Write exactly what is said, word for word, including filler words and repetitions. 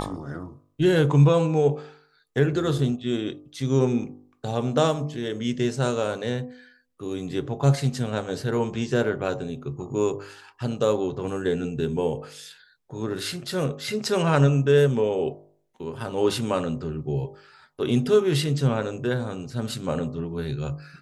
같은 거예요. 예, 금방 뭐 예를 들어서 이제 지금 다음 다음 주에 미 대사관에 그 이제 복학 신청하면 새로운 비자를 받으니까 그거 한다고 돈을 내는데 뭐 그거를 신청 신청하는데 뭐한 오십만 원 들고 또 인터뷰 신청하는데 한 삼십만 원 들고 해가